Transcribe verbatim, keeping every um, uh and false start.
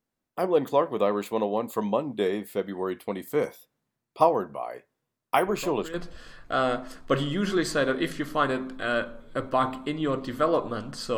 I'm Len Clark with Irish one oh one for Monday, February twenty-fifth, powered by Irish Illustrated. Uh, but you usually say that if you find it, uh, a bug in your development, so